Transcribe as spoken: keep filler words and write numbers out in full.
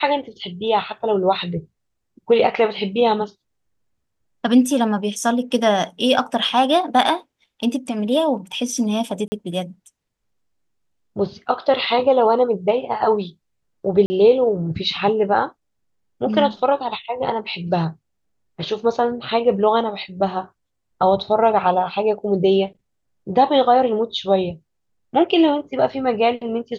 حاجة انت بتحبيها حتى لو لوحدك. كلي أكلة بتحبيها مثلا. طب انتي لما بيحصل لك كده ايه اكتر حاجة بقى انتي بتعمليها وبتحسي ان هي فاتتك بجد؟ بصي، أكتر حاجة لو أنا متضايقة قوي وبالليل ومفيش حل بقى، ممكن مم. أتفرج على حاجة أنا بحبها. أشوف مثلا حاجة بلغة أنا بحبها، أو أتفرج على حاجة كوميدية. ده بيغير المود شوية. ممكن لو انت بقى في مجال ان انت